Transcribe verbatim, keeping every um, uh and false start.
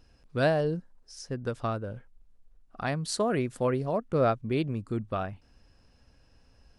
"Well," said the father, "I am sorry, for he ought to have bade me good-bye."